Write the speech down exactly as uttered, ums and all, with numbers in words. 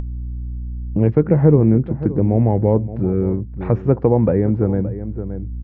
هي فكرة حلوة ان انتوا بتتجمعوا مع بعض، آه، بتحسسك طبعا بأيام زمان.